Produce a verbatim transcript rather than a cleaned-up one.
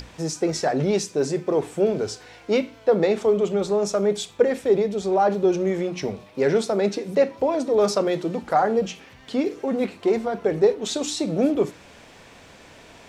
existencialistas e profundas, e também foi um dos meus lançamentos preferidos lá de dois mil e vinte e um. E é justamente depois do lançamento do Carnage que o Nick Cave vai perder o seu segundo